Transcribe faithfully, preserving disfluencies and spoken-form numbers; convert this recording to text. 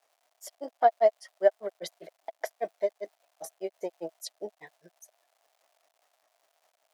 Certain highlights will receive extra benefits using certain nouns.